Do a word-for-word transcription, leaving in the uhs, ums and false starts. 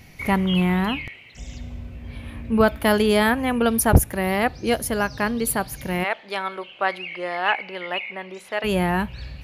ikannya. Buat kalian yang belum subscribe, yuk silakan di subscribe. Jangan lupa juga di like dan di share ya.